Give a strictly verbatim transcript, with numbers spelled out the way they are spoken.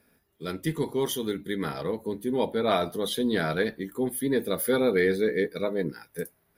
L'antico corso del Primaro continuò peraltro a segnare il confine tra Ferrarese e Ravennate.